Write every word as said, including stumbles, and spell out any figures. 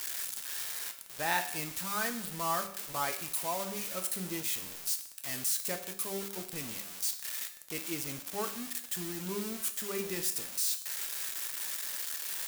that in times marked by equality of conditions and skeptical opinions, it is important to remove to a distance